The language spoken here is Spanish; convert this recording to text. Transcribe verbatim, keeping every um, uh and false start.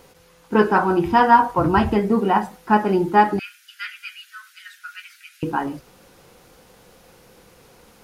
Protagonizada por Michael Douglas, Kathleen Turner y Danny DeVito en los papeles principales.